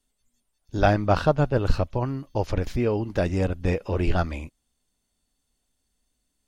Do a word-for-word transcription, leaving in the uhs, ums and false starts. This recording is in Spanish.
La embajada del Japón ofreció un taller de origami.